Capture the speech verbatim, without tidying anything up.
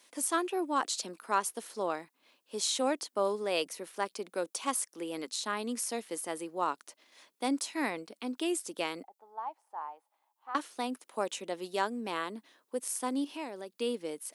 Cassandra watched him cross the floor. His short bow legs reflected grotesquely in its shining surface as he walked, then turned and gazed again at the life-size, half-length portrait of a young man with sunny hair like David's